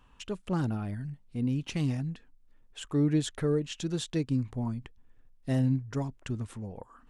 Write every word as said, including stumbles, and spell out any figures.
a flat iron in each hand, screwed his courage to the sticking point, and dropped to the floor.